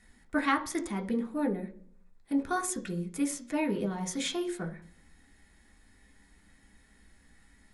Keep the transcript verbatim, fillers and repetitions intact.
Perhaps it had been Horner, and possibly this very Eliza Schaefer.